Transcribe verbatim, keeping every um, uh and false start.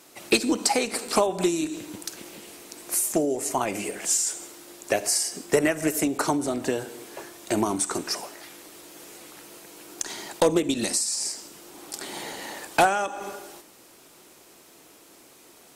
It would take probably four or five years. That's, then everything comes under Imam's control. Or maybe less. Uh,